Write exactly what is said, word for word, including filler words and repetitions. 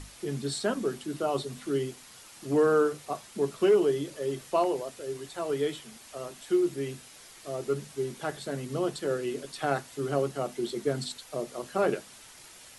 in December two thousand three were uh, were clearly a follow-up, a retaliation uh, to the, uh, the the Pakistani military attack through helicopters against uh, Al-Qaeda.